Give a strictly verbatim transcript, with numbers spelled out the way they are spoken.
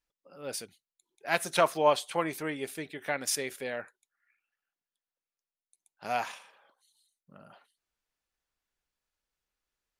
listen, that's a tough loss. twenty-three, you think you're kind of safe there. Ah. Uh,